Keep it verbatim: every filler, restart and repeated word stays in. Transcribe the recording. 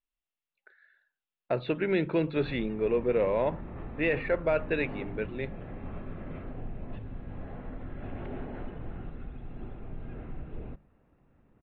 Al suo primo incontro singolo, però, riesce a battere Kimberly.